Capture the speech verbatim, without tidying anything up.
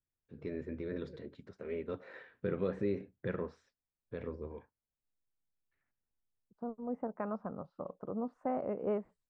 tiene sentido de los chanchitos también y todo, pero pues sí, perros, perros no. Son muy cercanos a nosotros. No sé, e- es